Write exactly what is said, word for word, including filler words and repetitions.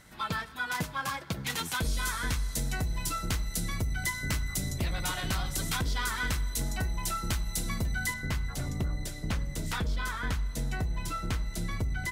My life, my life, my life in the sunshine. Everybody loves the sunshine.